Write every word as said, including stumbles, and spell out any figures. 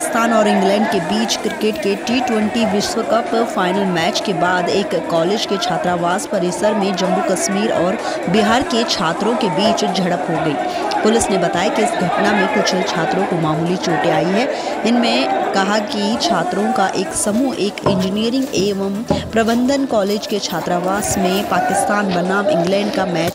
पाकिस्तान और इंग्लैंड के बीच क्रिकेट के टी ट्वेंटी विश्व कप फाइनल मैच के बाद एक कॉलेज के छात्रावास परिसर में जम्मू कश्मीर और बिहार के छात्रों के बीच झड़प हो गई। पुलिस ने बताया कि इस घटना में कुछ छात्रों को मामूली चोटें आई है। इनमें कहा कि छात्रों का एक समूह एक इंजीनियरिंग एवं प्रबंधन कॉलेज के छात्रावास में पाकिस्तान बनाम इंग्लैंड का मैच